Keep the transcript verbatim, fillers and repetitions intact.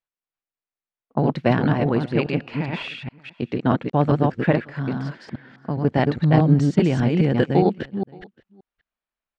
Old Werner always paid in cash. He did not bother with credit cards, or with that modern silly idea that all